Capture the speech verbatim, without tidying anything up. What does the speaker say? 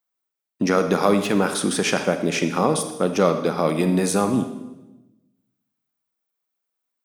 جاده هایی که مخصوص شهرک نشین هاست و جاده های نظامی.